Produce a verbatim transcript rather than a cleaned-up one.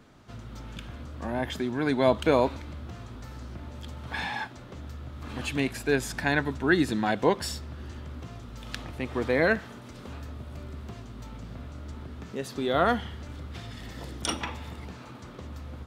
are actually really well built, which makes this kind of a breeze in my books. I think we're there. Yes, we are.